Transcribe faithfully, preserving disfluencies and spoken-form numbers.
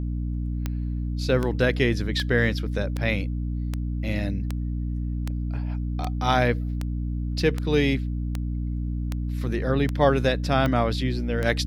several decades of experience with that paint, and I typically, for the early part of that time, I was using their X